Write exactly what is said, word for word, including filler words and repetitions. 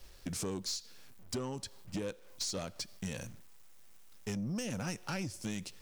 Folks, don't get sucked in. And man, I, I think